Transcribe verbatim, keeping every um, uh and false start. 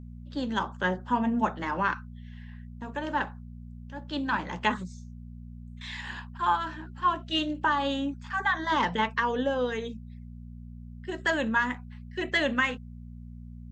ไม่กินหรอกแต่พอมันหมดแล้วอะเราก็เลยแบบก็กินหน่อยละกัน พอพอกินไปเท่านั้นแหละแบล็คเอาต์เลยคือตื่นมาคือตื่นมาอีก